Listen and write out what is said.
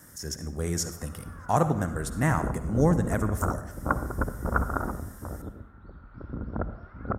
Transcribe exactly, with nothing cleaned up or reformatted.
and ways of thinking. Audible members now get more than ever before.